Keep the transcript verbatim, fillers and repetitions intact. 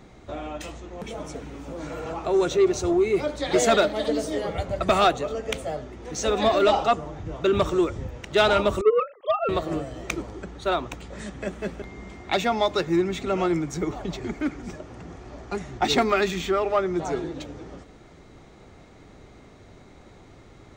أول شيء بسويه بسبب بهاجر بسبب ما ألقب بالمخلوع. جانا المخلوع المخلوع سلامك. عشان ما أطيح هذه المشكلة ماني متزوج. عشان ما أعيش الشعور ماني متزوج.